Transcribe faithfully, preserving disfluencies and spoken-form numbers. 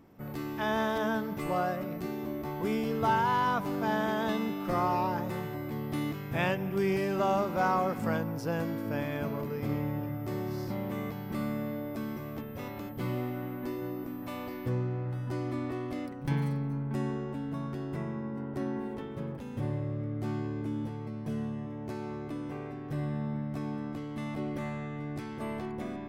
and play. We laugh and cry, and we love our friends and families.